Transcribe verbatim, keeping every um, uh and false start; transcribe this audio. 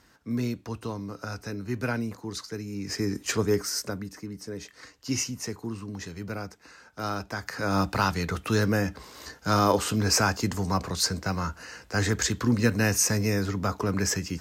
my potom ten vybraný kurz, který si člověk z nabídky více než tisíce kurzů může vybrat, tak právě dotujeme osmdesát dva procent. Takže při průměrné ceně zhruba kolem deset